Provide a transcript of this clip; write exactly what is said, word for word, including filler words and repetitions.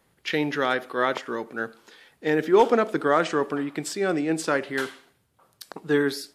chain drive garage door opener. And if you open up the garage door opener, you can see on the inside here, there's